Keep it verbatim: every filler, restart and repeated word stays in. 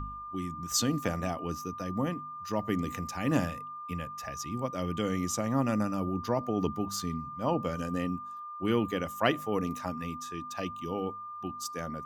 we soon found out was that they weren't dropping the container in at Tassie. What they were doing is saying, oh, no, no, no, we'll drop all the books in Melbourne and then we'll get a freight forwarding company to take your books down to